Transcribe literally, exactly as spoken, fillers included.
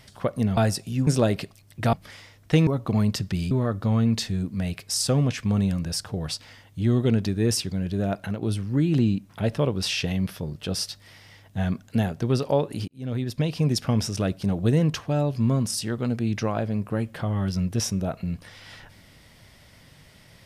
you know, guys, you like got thing you are going to be, you are going to make so much money on this course. You're going to do this, you're going to do that. And it was really, I thought it was shameful. Just um, now there was all, you know, he was making these promises like, you know, within twelve months, you're going to be driving great cars and this and that. And